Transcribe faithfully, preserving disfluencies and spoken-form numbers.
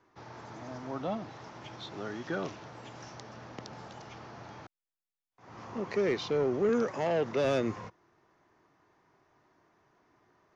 And we're done. So there you go. Okay, so we're all done